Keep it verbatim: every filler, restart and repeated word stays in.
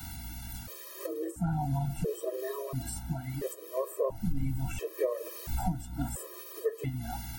The final launches are now on display at the Norfolk Naval Shipyard, Portsmouth, Virginia.